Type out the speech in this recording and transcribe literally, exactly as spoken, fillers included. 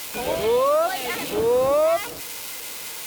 ปุ๊บปุ๊บ